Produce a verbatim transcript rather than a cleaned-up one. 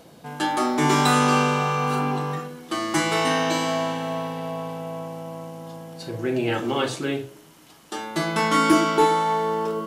So ringing out nicely.